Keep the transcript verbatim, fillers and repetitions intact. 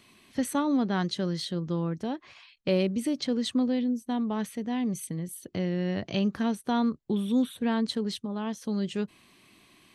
Nefes almadan çalışıldı orada. Eee, bize çalışmalarınızdan bahseder misiniz? Eee, enkazdan uzun süren çalışmalar sonucu